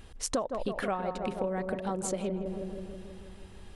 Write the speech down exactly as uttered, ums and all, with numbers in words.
"Stop," he cried before I could answer him.